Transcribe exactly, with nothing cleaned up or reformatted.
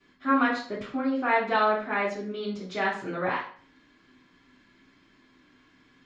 how much the twenty-five dollar prize would mean to Jess and the rest.